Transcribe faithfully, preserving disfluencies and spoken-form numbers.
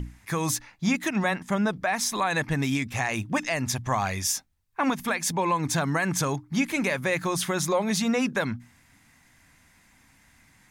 you can rent from the best lineup in the U K with Enterprise. And with flexible long-term rental, you can get vehicles for as long as you need them.